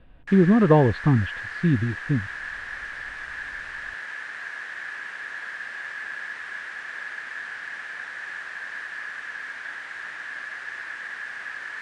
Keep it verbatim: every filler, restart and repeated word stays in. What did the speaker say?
He was not at all astonished to see these things.